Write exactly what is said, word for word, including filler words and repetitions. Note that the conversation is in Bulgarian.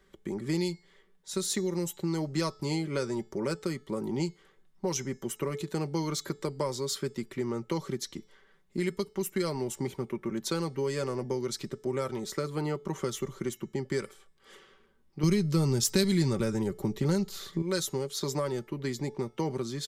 пингвини, със сигурност необятни ледени полета и планини, може би постройките на българската база Свети Климент Охридски, или пък постоянно усмихнатото лице на доайена на българските полярни изследвания професор Христо Пимпирев. Дори да не сте били на ледения континент, лесно е в съзнанието да изникнат образи,